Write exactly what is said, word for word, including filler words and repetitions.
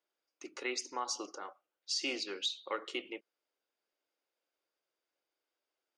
decreased muscle tone, seizures, or kidney